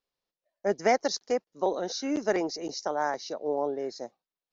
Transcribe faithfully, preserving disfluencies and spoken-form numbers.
It wetterskip wol in suveringsinstallaasje oanlizze.